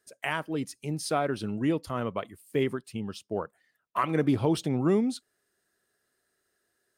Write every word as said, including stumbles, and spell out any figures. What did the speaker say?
athletes, insiders in real time about your favorite team or sport. I'm going to be hosting rooms